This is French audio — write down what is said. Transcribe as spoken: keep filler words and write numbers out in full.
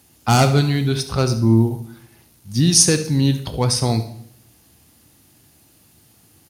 avenue de Strasbourg, dix-sept mille trois cent